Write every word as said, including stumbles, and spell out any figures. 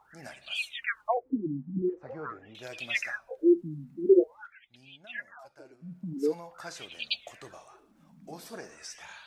になります。先ほど言っていただきました。みんなの語るその箇所での言葉は恐れでした。